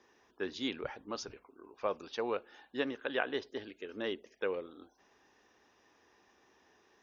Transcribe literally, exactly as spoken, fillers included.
تسجيل واحد مصري يقول له فاضل شوا يعني قال لي علاش تهلك غنايتك توا